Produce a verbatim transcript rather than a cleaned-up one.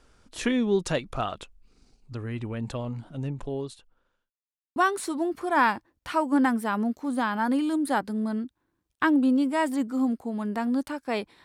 Two will take part. The reader went on and then paused. गोबां सुबुंफोरा थाव गोनां जामुंखौ जानानै लोमजादोंमोन। आं बिनि गाज्रि गोहोमखौ मोनदांनो थाखाय